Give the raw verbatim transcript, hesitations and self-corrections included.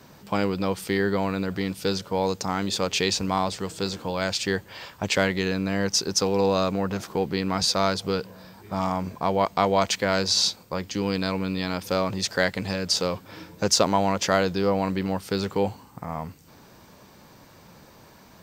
Playing with no fear, going in there being physical all the time. You saw Chase and Miles real physical last year. I try to get in there. It's it's a little uh, more difficult being my size, but um, I, wa I watch guys like Julian Edelman in the N F L, and he's cracking heads. So that's something I want to try to do. I want to be more physical. Um,